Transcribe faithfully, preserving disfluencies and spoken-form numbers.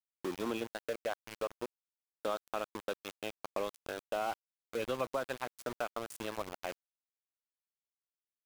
واليوم اللي انت هترجع فيه برضه تقعد تحرك مفاتيح هناك، خلاص انت يا دوبك بقى تلحق تستمتع خمس ايام ولا حاجه.